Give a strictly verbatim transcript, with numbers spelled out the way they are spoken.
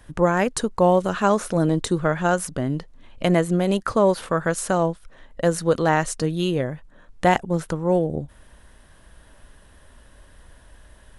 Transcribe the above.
Bride took all the house linen to her husband, and as many clothes for herself as would last a year. That was the rule.